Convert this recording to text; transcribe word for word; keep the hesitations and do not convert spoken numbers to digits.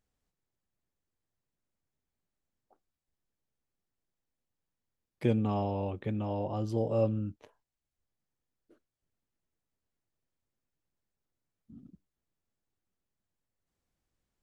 Genau, genau. Also, ähm,